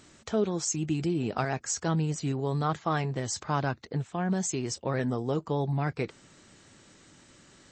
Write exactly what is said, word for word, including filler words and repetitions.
Total C B D R X gummies. You will not find this product in pharmacies or in the local market.